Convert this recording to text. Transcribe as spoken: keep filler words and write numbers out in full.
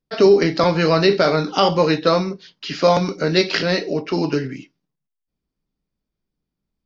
Le château est environné par un arboretum qui forme un écrin autour de lui.